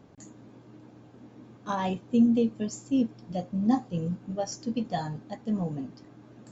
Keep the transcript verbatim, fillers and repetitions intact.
I think they perceived that nothing was to be done at the moment.